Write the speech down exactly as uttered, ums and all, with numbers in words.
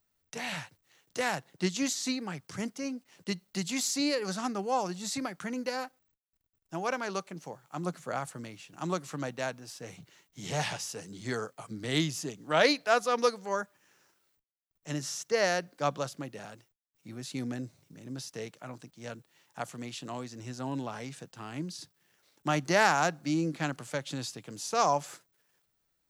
Dad, Dad, did you see my printing? Did, did you see it? It was on the wall. Did you see my printing, Dad? Now, what am I looking for? I'm looking for affirmation. I'm looking for my dad to say, yes, and you're amazing, right? That's what I'm looking for. And instead, God bless my dad. He was human. He made a mistake. I don't think he had affirmation always in his own life at times. My dad, being kind of perfectionistic himself,